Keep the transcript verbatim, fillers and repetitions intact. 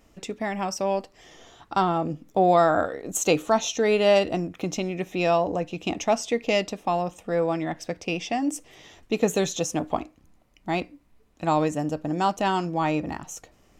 two-parent household, um, or stay frustrated and continue to feel like you can't trust your kid to follow through on your expectations because there's just no point, right? It always ends up in a meltdown. Why even ask?